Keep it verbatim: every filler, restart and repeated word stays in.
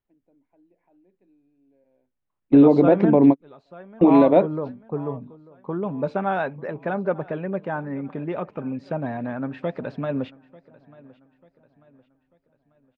انت محل حليت الواجبات البرمجيه الاساينمنت واللابات كلهم كلهم كلهم بس انا الكلام ده بكلمك يعني يمكن ليه اكتر من سنه، يعني انا مش فاكر اسماء المشاريع.